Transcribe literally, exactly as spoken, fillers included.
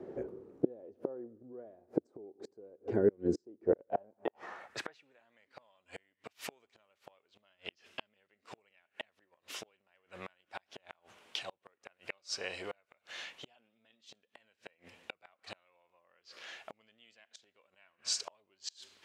Yeah, it's very rare for talks to carry on in secret. Um, Especially with Amir Khan, who, before the Canelo fight was made, Amir had been calling out everyone, Floyd Mayweather, Manny Pacquiao, Kell Brook, Danny Garcia, whoever. He hadn't mentioned anything about Canelo Alvarez. And when the news actually got announced, I was